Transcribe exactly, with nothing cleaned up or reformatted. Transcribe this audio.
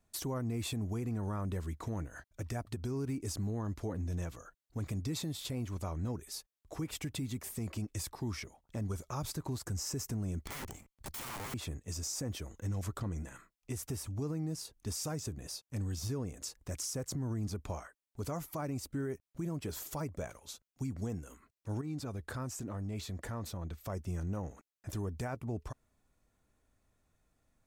To our nation waiting around every corner, adaptability is more important than ever. When conditions change without notice, quick strategic thinking is crucial. And with obstacles consistently impending, determination is essential in overcoming them. It's this willingness, decisiveness, and resilience that sets Marines apart. With our fighting spirit, we don't just fight battles, we win them. Marines are the constant our nation counts on to fight the unknown. And through adaptable... Pro-